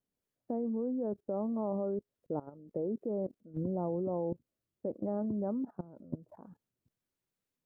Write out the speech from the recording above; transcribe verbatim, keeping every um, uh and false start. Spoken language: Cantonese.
細妹約咗我去藍地嘅五樓路食晏飲下午茶